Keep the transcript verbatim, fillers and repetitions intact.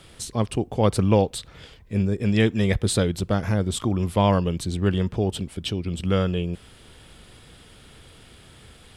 I've talked quite a lot in the in the opening episodes about how the school environment is really important for children's learning.